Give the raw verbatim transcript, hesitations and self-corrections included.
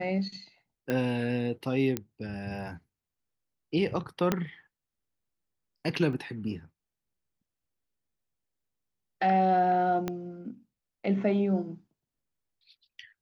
ماشي. آه طيب آه ايه اكتر اكلة بتحبيها؟ أم... الفيوم.